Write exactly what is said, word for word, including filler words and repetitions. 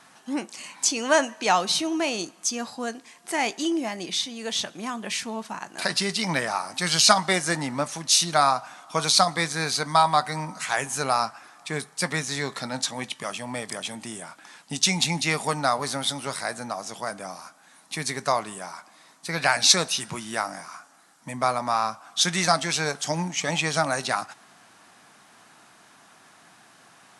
嗯，请问表兄妹结婚在姻缘里是一个什么样的说法呢？太接近了呀，就是上辈子你们夫妻啦，或者上辈子是妈妈跟孩子啦，就这辈子就可能成为表兄妹、表兄弟呀。你近亲结婚呐，为什么生出孩子脑子坏掉啊？就这个道理呀，这个染色体不一样呀，明白了吗？实际上就是从玄学上来讲。